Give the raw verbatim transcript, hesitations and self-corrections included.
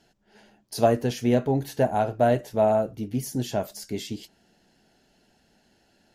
Zweiter Schwerpunkt der Arbeit war die Wissenschaftsgeschichte.